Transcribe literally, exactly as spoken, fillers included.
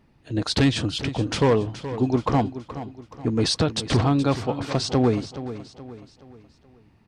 and extensions to control Google Chrome, you may start to hunger for a faster way.